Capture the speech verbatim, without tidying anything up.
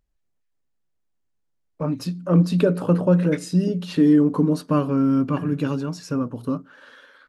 Un petit, un petit quatre trois trois classique et on commence par, euh, par le gardien si ça va pour toi.